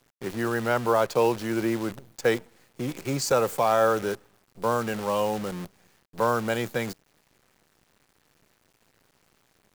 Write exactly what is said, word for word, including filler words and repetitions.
If you remember, I told you that he would take, he, he set a fire that burned in Rome and burned many things.